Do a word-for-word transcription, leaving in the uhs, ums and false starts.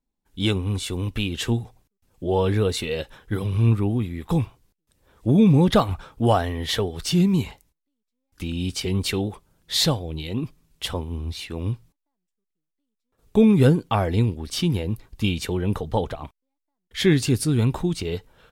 英雄必出，我热血荣辱与共。无魔障，万兽皆灭。敌千秋，少年称雄。公元二零五七年，地球人口暴涨，世界资源枯竭，